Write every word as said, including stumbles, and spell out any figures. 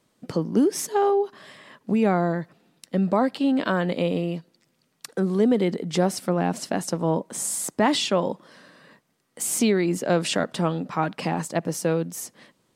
Peluso. We are embarking on a limited Just for Laughs Festival special series of Sharp Tongue podcast episodes